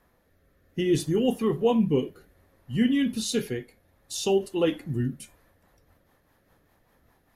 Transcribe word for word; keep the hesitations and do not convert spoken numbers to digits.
He is the author of one book, Union Pacific: Salt Lake Route.